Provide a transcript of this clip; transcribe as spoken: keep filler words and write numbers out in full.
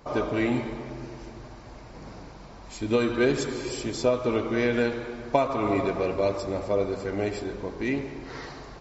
de pâini și doi pești și satură cu ele patru mii de bărbați, în afară de femei și de copii.